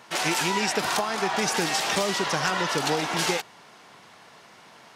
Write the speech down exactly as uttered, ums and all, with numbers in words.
He, he needs to find a distance closer to Hamilton where he can get